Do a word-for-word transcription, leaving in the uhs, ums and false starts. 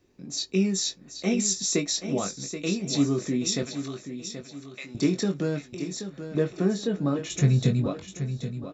is S six one eight zero three seven. Date of birth is the first of March twenty twenty-one.